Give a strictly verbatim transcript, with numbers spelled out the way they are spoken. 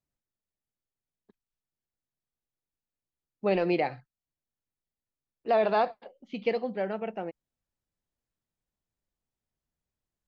Bueno, mira, la verdad, si quiero comprar un apartamento,